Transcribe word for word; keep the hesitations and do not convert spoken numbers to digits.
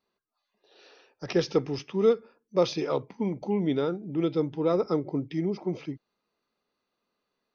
Aquesta postura va ser el punt culminant d'una temporada amb continus conflictes.